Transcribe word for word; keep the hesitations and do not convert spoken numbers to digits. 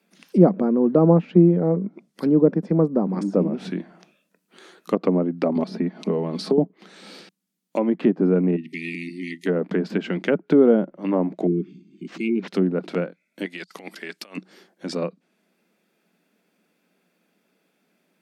Japánul Damashi, a, a nyugati cím az Damashi. Damashi. Katamari Damashi-ról van szó. Ami kétezer-négyben még PlayStation kettőre, a Namco fejlesztő, illetve egész konkrétan ez a